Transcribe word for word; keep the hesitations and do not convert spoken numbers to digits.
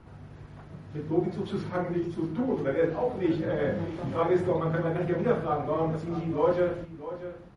Mit Logizug zu sagen, nichts zu tun, weil er auch nicht. Äh, die Frage ist doch, man kann dann nicht wieder fragen, warum ziehen die Leute.